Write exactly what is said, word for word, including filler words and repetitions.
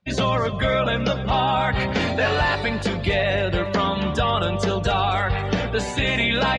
Or a girl in the park, they're laughing together from dawn until dark. The city lights